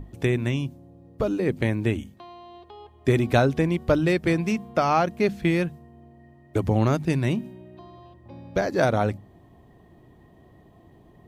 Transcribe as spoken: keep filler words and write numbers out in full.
ते नहीं पल्ले पैंदे ही। तेरी गल ते नहीं पल्ले पैंदी, तार के फेर दबाउणा ते नहीं, बह जा रल।